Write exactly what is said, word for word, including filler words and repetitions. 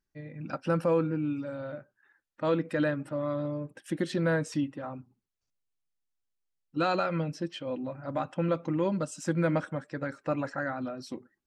الافلام في اول ال... في اول الكلام، فما تفتكرش ان انا نسيت يا عم. لا لا، ما نسيتش والله، ابعتهم لك كلهم، بس سيبنا مخمخ كده اختار لك حاجه على ذوقك.